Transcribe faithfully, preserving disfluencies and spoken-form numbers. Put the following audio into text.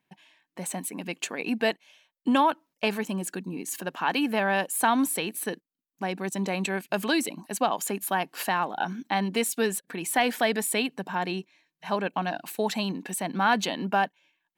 they're sensing a victory. But not everything is good news for the party. There are some seats that Labor is in danger of, of losing as well, seats like Fowler. And this was a pretty safe Labor seat. The party held it on a fourteen percent margin, but